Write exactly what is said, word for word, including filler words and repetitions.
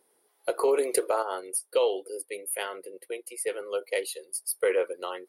According to Barnes, gold has been found in twenty-seven locations spread over nine